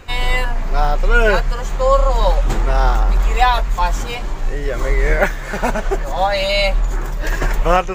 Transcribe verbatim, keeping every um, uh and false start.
Nah terus. Nah, terus turu. Nah. Mikirnya apa sih? Iya mikir. Oh eh.